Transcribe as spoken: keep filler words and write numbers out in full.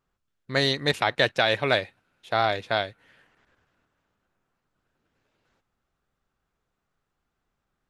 ไม่ไม่สาแก่ใจเท่าไหร่ใช่ใช่